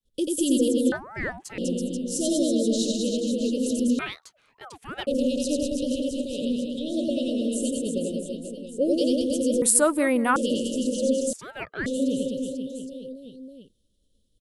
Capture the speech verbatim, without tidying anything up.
It seems so You're so very naughty.